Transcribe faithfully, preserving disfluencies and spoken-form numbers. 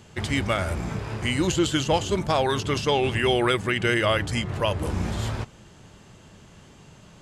T-Man. He uses his awesome powers to solve your everyday I T problems.